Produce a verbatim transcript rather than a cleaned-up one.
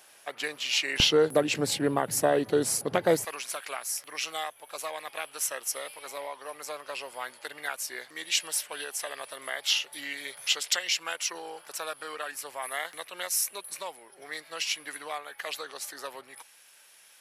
A dzień dzisiejszy daliśmy z siebie maksa i to jest, no taka jest ta różnica klas. Drużyna pokazała naprawdę serce, pokazała ogromne zaangażowanie, determinację. Mieliśmy swoje cele na ten mecz i przez część meczu te cele były realizowane. Natomiast no, znowu umiejętności indywidualne każdego z tych zawodników.